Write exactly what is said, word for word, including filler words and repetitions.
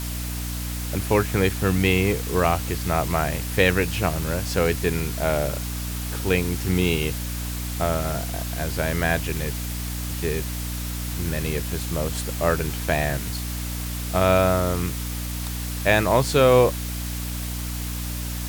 Unfortunately for me, rock is not my favorite genre, so it didn't uh, cling to me uh, as I imagine it did many of his most ardent fans. Um, and also,